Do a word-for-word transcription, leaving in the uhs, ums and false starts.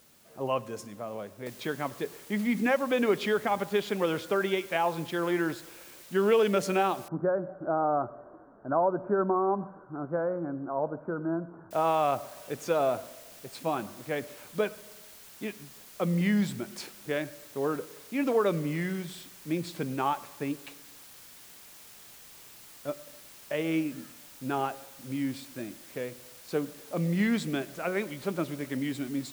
I love Disney, by the way. We had cheer competition. If you've never been to a cheer competition where there's thirty-eight thousand cheerleaders, you're really missing out, okay? Uh, and all the cheer moms, okay, and all the cheer men. Uh, it's uh, it's fun, okay? But you know, amusement, okay? The word, you know, the word amuse means to not think. Uh, a not muse think, okay? So amusement, I think we, sometimes we think amusement means